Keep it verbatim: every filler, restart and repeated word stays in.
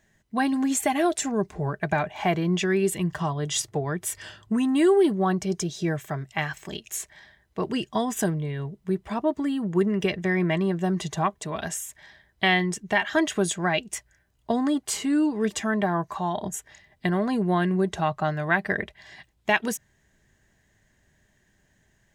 When we set out to report about head injuries in college sports, we knew we wanted to hear from athletes, but we also knew we probably wouldn't get very many of them to talk to us. And that hunch was right. Only two returned our calls, and only one would talk on the record. That was